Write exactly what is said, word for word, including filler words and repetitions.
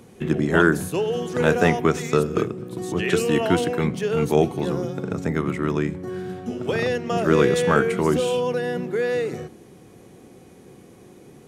to be heard. And I think with the with just the acoustic and, and vocals, I think it was really uh, it was really a smart choice.